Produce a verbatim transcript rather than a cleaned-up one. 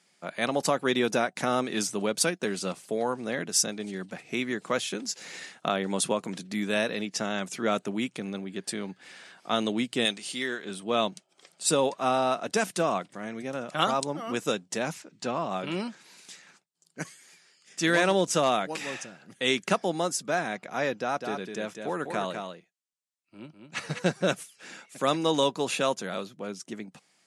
Uh, animal talk radio dot com is the website. There's a form there to send in your behavior questions. Uh, you're most welcome to do that anytime throughout the week, and then we get to them on the weekend here as well. So uh, a deaf dog, Brian. We got a huh? problem huh? with a deaf dog. Mm-hmm. Dear one, Animal Talk, one more time. A couple months back, I adopted, adopted a deaf, a deaf border, border collie, collie. Mm-hmm. from the local shelter. I was was giving